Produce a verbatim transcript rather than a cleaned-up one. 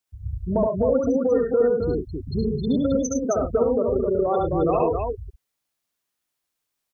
uma ponte importante, dividindo esse estação da sociedade rural